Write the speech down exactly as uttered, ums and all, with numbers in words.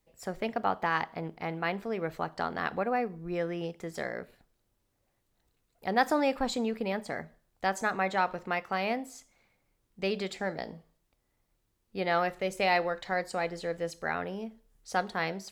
So think about that and, and mindfully reflect on that. What do I really deserve? And that's only a question you can answer. That's not my job with my clients. They determine. You know, if they say I worked hard so I deserve this brownie, sometimes